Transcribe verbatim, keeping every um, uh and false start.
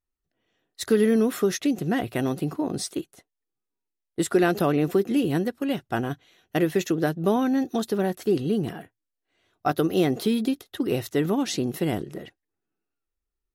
skulle du nog först inte märka någonting konstigt. Du skulle antagligen få ett leende på läpparna när du förstod att barnen måste vara tvillingar och att de entydigt tog efter var sin förälder.